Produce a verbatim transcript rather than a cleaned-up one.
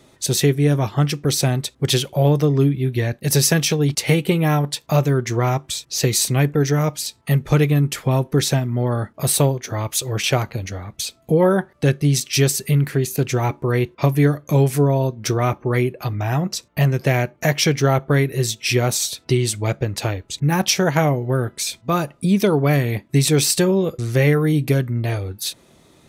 So say if you have one hundred percent, which is all the loot you get, it's essentially taking out other drops, say sniper drops, and putting in twelve percent more assault drops or shotgun drops. Or that these just increase the drop rate of your overall drop rate amount, and that that extra drop rate is just these weapon types. Not sure how it works, but either way, these are still very good nodes.